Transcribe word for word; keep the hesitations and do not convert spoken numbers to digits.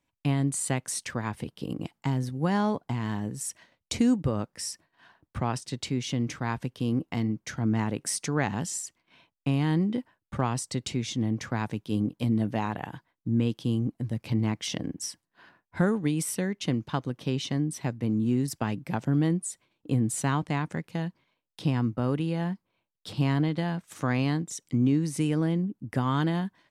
and sex trafficking, as well as two books, Prostitution, Trafficking, and Traumatic Stress, and Prostitution and Trafficking in Nevada, Making the Connections. Her research and publications have been used by governments in South Africa, Cambodia, Canada, France, New Zealand, Ghana,